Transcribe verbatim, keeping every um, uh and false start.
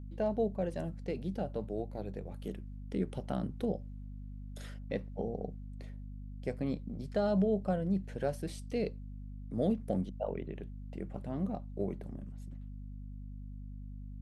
ギターボーカルじゃなくてギターとボーカルで分けるっていうパターンと、えっと、逆にギターボーカルにプラスしてもう一本ギターを入れるっていうパターンが多いと思いますね。